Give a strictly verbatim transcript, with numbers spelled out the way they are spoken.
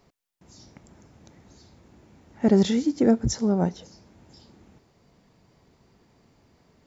разрешите тебя поцеловать